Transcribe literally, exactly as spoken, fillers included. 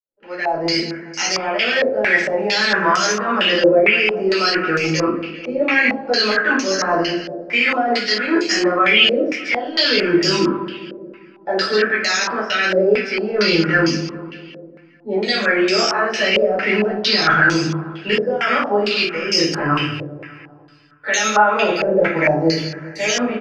போதாது, அதை அடைவதற்கான சரியான மார்க்கம் அல்லது வழியை தீர்மானிக்க வேண்டும். தீர்மானிப்பது மட்டும் போதாது, தீர்மானித்தபின் அந்த வழியில் செல்ல வேண்டும். அந்த குறிப்பிட்ட ஆத்ம சாதனையை செய்ய வேண்டும். என்ன வழியோ அதை சரியா பின்பற்றி ஆகணும். நிற்காம போய்கிட்டே இருக்கணும். கிளம்பாம உட்கார்ந்த கூடாது. கிளம்பி